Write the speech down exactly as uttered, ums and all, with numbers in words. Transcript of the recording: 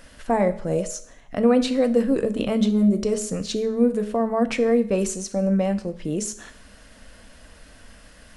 fireplace, and when she heard the hoot of the engine in the distance, she removed the four mortuary vases from the mantelpiece